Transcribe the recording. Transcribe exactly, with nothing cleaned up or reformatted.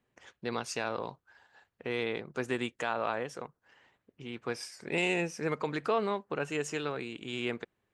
demasiado eh, pues dedicado a eso. Y pues eh, se me complicó, ¿no? Por así decirlo, y, y empecé